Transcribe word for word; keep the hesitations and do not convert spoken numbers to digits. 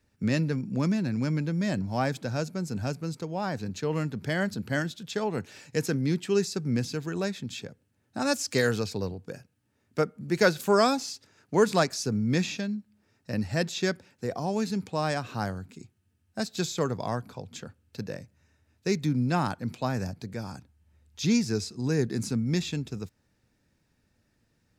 men to women and women to men, wives to husbands and husbands to wives, and children to parents and parents to children. It's a mutually submissive relationship. Now that scares us a little bit. But because for us, words like submission and headship, they always imply a hierarchy. That's just sort of our culture today. They do not imply that to God. Jesus lived in submission to the